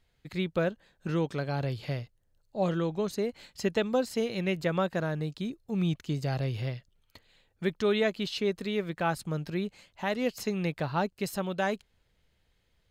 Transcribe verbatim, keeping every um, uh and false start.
बिक्री पर रोक लगा रही है और लोगों से सितंबर से इन्हें जमा कराने की उम्मीद की जा रही है। विक्टोरिया की क्षेत्रीय विकास मंत्री हैरियट सिंह ने कहा कि समुदाय